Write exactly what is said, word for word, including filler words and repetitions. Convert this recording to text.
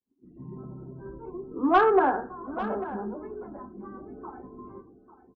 Mama! Mama!